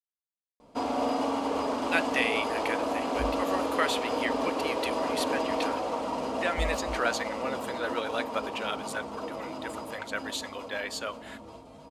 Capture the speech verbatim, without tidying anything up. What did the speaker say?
Not day, that kind of thing, but over the course of a year, what do you do? Where do you spend your time? Yeah, I mean, it's interesting, and one of the things I really like about the job is that we're doing different things every single day. So